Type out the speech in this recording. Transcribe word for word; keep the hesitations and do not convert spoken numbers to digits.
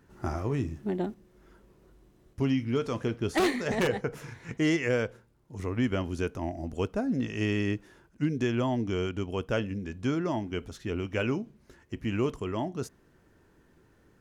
Ah oui. Voilà. Polyglotte en quelque sorte. Et euh, aujourd'hui, ben, vous êtes en, en Bretagne, et une des langues de Bretagne, une des deux langues, parce qu'il y a le gallo, et puis l'autre langue,